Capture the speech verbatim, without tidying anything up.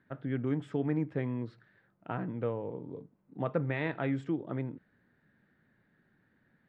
You're doing so many things, and uh, मतलब मैं I used to I mean